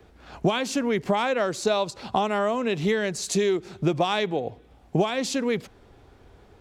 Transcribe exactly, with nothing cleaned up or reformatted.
Why should we pride ourselves on our own adherence to the Bible? Why should we